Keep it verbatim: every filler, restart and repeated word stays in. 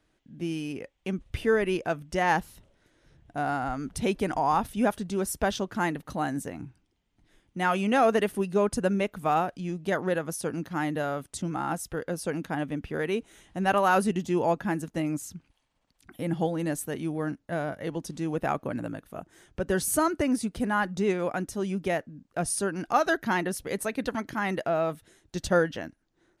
the impurity of death um, taken off, you have to do a special kind of cleansing. Now, you know that if we go to the mikvah, you get rid of a certain kind of tumah, a certain kind of impurity, and that allows you to do all kinds of things in holiness that you weren't uh, able to do without going to the mikvah. But there's some things you cannot do until you get a certain other kind of, it's like a different kind of detergent.